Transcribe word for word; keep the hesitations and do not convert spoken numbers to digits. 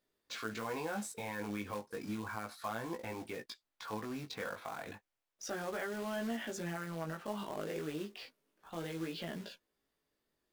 for joining us, and we hope that you have fun and get totally terrified. So I hope everyone has been having a wonderful holiday week, holiday weekend.